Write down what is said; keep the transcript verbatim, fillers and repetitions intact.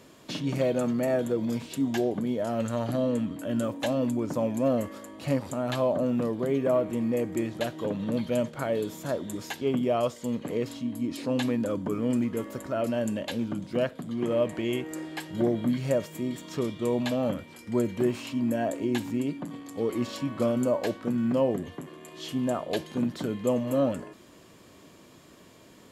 She had a matter when she wrote me out her home and her phone was on one. Can't find her on the radar, then that bitch like a moon vampire sight will scare y'all soon as she gets shrooming. A balloon lead up to cloud nine and the angel Dracula bed where we have sex till the morning. Whether she not is it or is she gonna open? No, she not open till the morning.